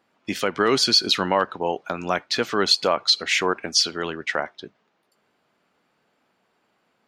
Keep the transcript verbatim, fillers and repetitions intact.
The fibrosis is remarkable and lactiferous ducts are short and severely retracted.